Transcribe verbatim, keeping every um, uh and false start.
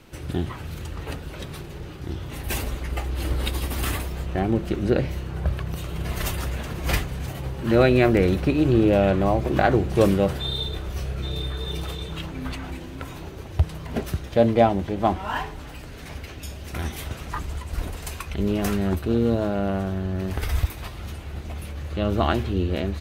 giá một triệu rưỡi. Nếu anh em để ý kỹ thì nó cũng đã đủ cườm rồi. Chân đeo một cái vòng. Anh em cứ theo dõi thì em